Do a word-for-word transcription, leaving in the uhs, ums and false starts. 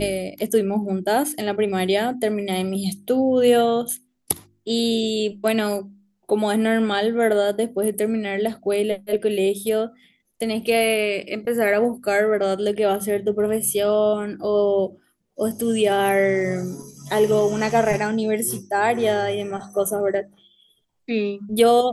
eh, estuvimos juntas en la primaria, terminé mis estudios y bueno, como es normal, ¿verdad? Después de terminar la escuela, el colegio, tenés que empezar a buscar, ¿verdad? Lo que va a ser tu profesión o, o estudiar algo, una carrera universitaria y demás cosas, ¿verdad? Sí. Yo